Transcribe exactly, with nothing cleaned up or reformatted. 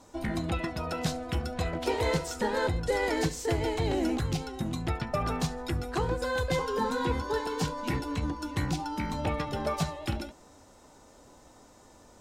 Can't stop dancing, 'cause I'm in love with you.